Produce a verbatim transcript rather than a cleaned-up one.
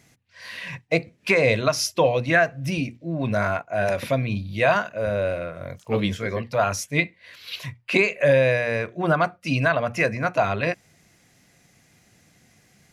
e che è la storia di una uh, famiglia uh, con visto, i suoi sì. contrasti, che uh, una mattina, la mattina di Natale,